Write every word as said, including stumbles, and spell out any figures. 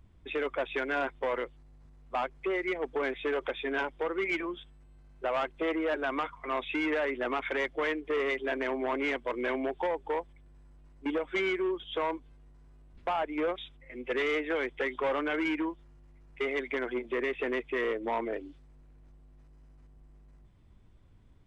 ser ocasionadas por bacterias o pueden ser ocasionadas por virus. La bacteria, la más conocida y la más frecuente, es la neumonía por neumococo, y los virus son varios, entre ellos está el coronavirus, que es el que nos interesa en este momento.